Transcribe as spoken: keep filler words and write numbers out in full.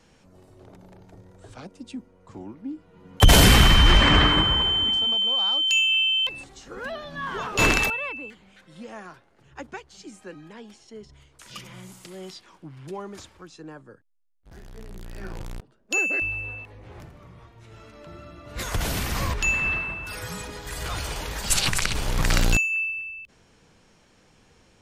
What did you call me? Big summer blowout? It's true love! Would it be? Yeah, I bet she's the nicest, gentlest, warmest person ever. I've been impaled.